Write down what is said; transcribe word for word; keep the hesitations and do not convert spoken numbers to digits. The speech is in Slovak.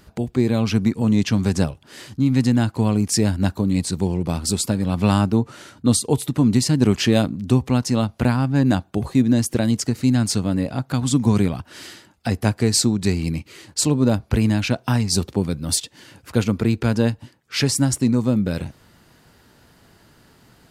Popieral, že by o niečom vedel. Ním vedená koalícia nakoniec vo voľbách zostavila vládu, no s odstupom desaťročia doplatila práve na pochybné stranické financovanie a kauzu Gorila. Aj také sú dejiny. Sloboda prináša aj zodpovednosť. V každom prípade šestnásteho november